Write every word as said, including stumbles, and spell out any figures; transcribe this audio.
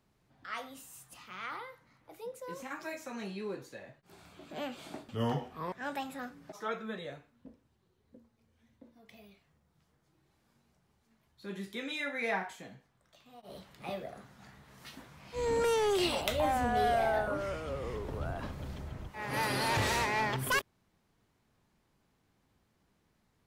Iced tab? I think so. It sounds like something you would say. Mm. No. I don't think so. Start the video. Okay. So just give me your reaction. Okay, I will. Okay, it's Mio. Uh,